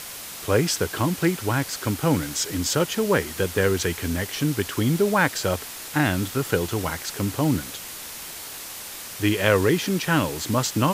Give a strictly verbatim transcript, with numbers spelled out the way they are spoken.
Place the complete wax components in such a way that there is a connection between the wax-up and the filter wax component. The aeration channels must not